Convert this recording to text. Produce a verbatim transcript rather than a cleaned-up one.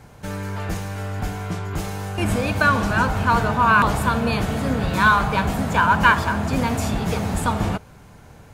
浴池一般我们要挑的话，上面就是你要两只脚要大小，尽量齐一点的送。